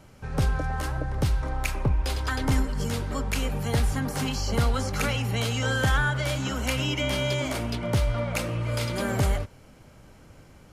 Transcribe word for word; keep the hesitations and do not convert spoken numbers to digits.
I knew you were giving, temptation was craving. You love it, you hate it.